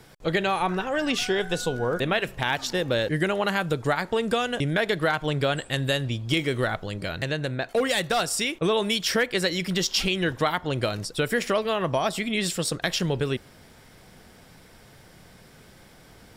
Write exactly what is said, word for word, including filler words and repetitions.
Okay, no, I'm not really sure if this will work. They might have patched it, but you're gonna want to have the grappling gun, the mega grappling gun, and then the giga grappling gun. And then the me oh yeah, it does. See, a little neat trick is that you can just chain your grappling guns. So if you're struggling on a boss, you can use this for some extra mobility.